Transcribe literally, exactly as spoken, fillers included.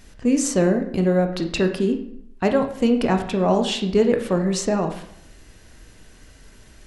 Please, sir, interrupted Turkey, I don't think after all she did it for herself.